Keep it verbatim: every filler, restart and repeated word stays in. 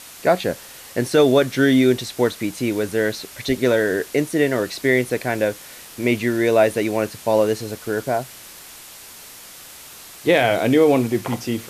Gotcha. And so what drew you into sports P T? Was there a s- particular incident or experience that kind of made you realize that you wanted to follow this as a career path? Yeah, I knew I wanted to do P T